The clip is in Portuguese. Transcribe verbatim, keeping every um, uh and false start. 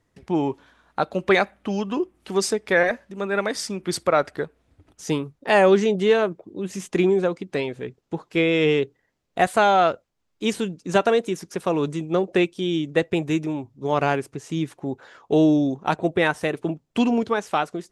Tipo, acompanhar tudo que você quer de maneira mais simples, prática. Sim. É, hoje em dia os streamings é o que tem, velho. Porque essa. Isso, exatamente isso que você falou, de não ter que depender de um, de um horário específico ou acompanhar a série, ficou tudo muito mais fácil com